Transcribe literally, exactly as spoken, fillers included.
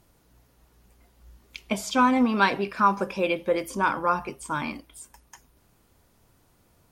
Astronomy might be complicated, but it's not rocket science.